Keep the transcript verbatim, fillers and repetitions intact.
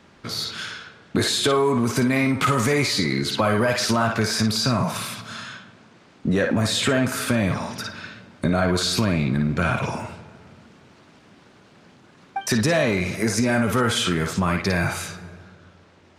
bestowed with the name Pervases by Rex Lapis himself. Yet my strength failed, and I was slain in battle. Today is the anniversary of my death.